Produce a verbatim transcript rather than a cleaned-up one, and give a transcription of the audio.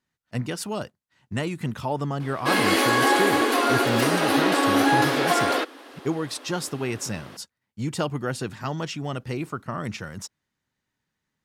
And guess what? Now you can call them on your auto insurance too with the Name Your Price tool from Progressive. It works just the way it sounds. You tell Progressive how much you want to pay for car insurance,